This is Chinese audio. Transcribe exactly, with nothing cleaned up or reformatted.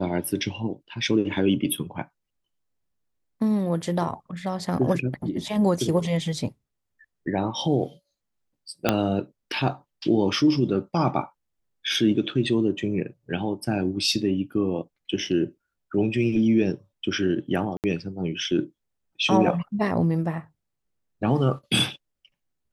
的儿子之后，他手里还有一笔存款。嗯，我知道，我知道想，我知道你之前给我提过这件事情。然后，呃，他我叔叔的爸爸是一个退休的军人，然后在无锡的一个就是荣军医院，就是养老院，相当于是哦，休养。我明白，我明白。然后呢，